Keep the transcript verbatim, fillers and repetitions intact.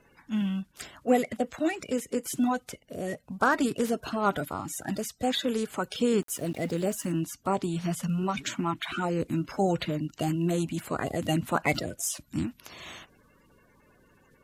Mm. Well, the point is it's not, uh, body is a part of us, and especially for kids and adolescents, body has a much, much higher importance than maybe for, uh, than for adults. Yeah?